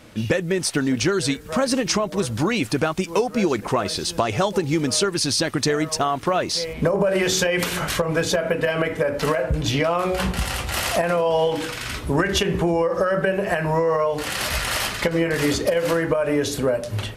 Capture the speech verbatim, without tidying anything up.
In Bedminster, New Jersey, President Trump was briefed about the opioid crisis by Health and Human Services Secretary Tom Price. Nobody is safe from this epidemic that threatens young and old, rich and poor, urban and rural communities. Everybody is threatened.